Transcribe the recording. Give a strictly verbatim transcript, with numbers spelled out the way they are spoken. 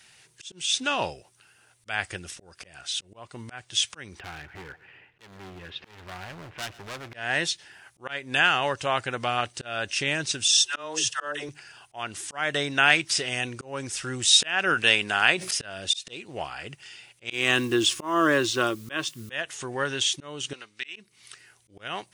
some snow back in the forecast. So welcome back to springtime here in the uh, state of Iowa. In fact, the weather guys right now are talking about a uh, chance of snow starting on Friday night and going through Saturday night uh, statewide. And as far as uh, best bet for where this snow is going to be, well,